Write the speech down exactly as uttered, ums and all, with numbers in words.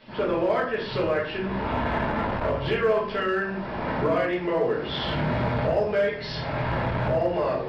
to the largest selection of zero-turn riding mowers. All makes, all models.